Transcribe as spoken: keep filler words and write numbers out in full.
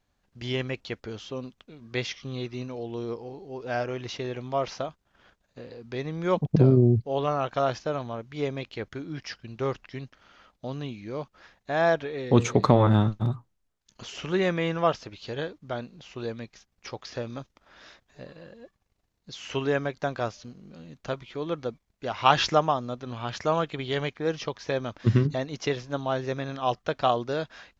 Bir yemek yapıyorsun, beş gün yediğin oluyor. O, o- eğer öyle şeylerin varsa, e, benim yok da Oo. olan arkadaşlarım var. Bir yemek yapıyor, üç gün, dört gün onu yiyor. Eğer O e, çok ama ya. sulu yemeğin varsa bir kere, ben sulu yemek çok sevmem. E, Sulu yemekten kastım, e, tabii ki olur da, ya haşlama, anladın mı? Haşlama gibi yemekleri çok sevmem. Hı hı. Yani içerisinde malzemenin altta kaldığı,